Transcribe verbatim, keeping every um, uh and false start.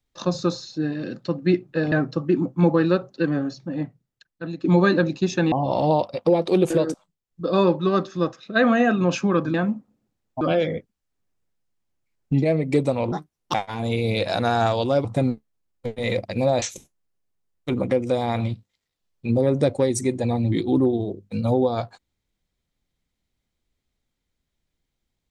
تخصص آه، تطبيق آه، يعني تطبيق موبايلات آه، اسمها ايه أبليك- موبايل ابلكيشن يعني اه اه اوعى تقول لي فلاتر. اه بلغه فلاتر. ايوه هي المشهوره دي يعني دلوقتي. والله جامد جدا والله. يعني انا والله بهتم ان انا اشوف المجال ده يعني. المجال ده كويس جدا يعني بيقولوا ان هو